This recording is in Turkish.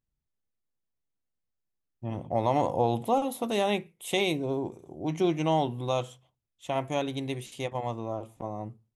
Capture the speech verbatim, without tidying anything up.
Yani olama oldularsa da yani şey ucu ucuna oldular. Şampiyon Ligi'nde bir şey yapamadılar falan.